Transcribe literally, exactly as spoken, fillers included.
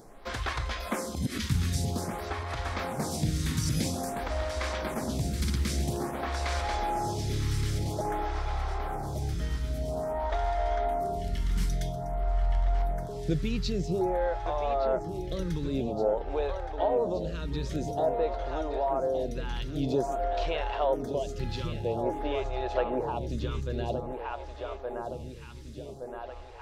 The beaches here are unbelievable. With all of them have just this epic blue water that you just can't help but to jump in. You see it and you're just like, we have to jump in that. We have to jump in that. We have to jump in that.